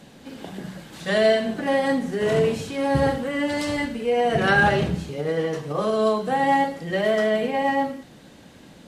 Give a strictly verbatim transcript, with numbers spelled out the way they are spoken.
Czym prędzej się wybierajcie do Betlejem,